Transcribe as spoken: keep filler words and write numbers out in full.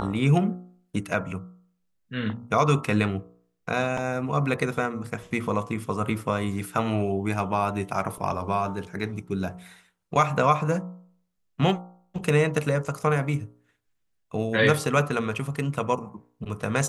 ليهم يتقابلوا، امم. يقعدوا يتكلموا. آه مقابلة كده، فاهم، خفيفة لطيفة ظريفة، يفهموا بيها بعض، يتعرفوا على بعض، الحاجات دي كلها واحدة واحدة. ممكن إن انت تلاقيها بتقتنع بيها، وفي ايوه. نفس الوقت لما تشوفك انت برضه متماسك